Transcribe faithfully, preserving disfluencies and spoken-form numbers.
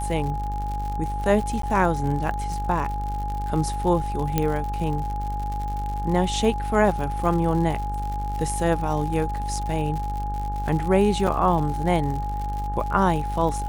sing. With thirty thousand at his back comes forth your hero king. Now shake forever from your neck the servile yoke of Spain, and raise your arms and end, for I, false